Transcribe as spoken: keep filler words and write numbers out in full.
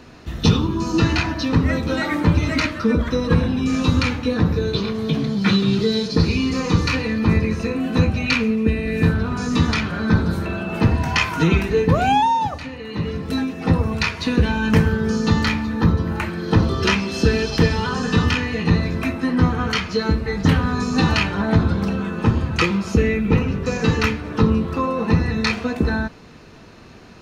तेरे लिए मैं क्या करूं, धीरे धीरे से मेरी जिंदगी में आना, धीरे धीरे से दिल को चुराना, तुमसे प्यार हमें है कितना जाने जाना, तुमसे मिलकर तुमको है पता।